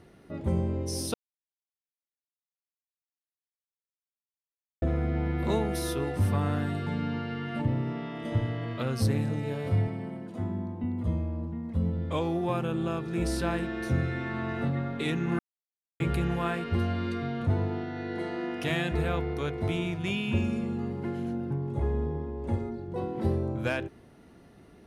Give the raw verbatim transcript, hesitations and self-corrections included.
So, oh, so fine, azalea. Oh, what a lovely sight in pink and white. Can't help but believe that